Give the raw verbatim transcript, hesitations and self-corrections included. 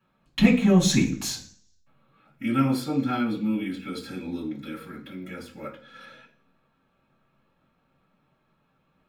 Take your seats. You know, sometimes movies just hit a little different, and guess what?